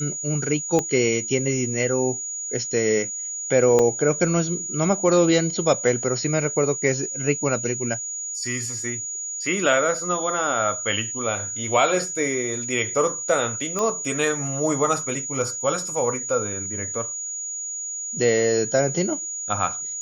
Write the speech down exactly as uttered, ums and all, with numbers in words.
un rico que tiene dinero, este, pero creo que no es, no me acuerdo bien su papel, pero sí me recuerdo que es rico en la película. Sí, sí, sí. Sí, la verdad es una buena película. Igual este, el director Tarantino tiene muy buenas películas. ¿Cuál es tu favorita del director? ¿De Tarantino? Ajá.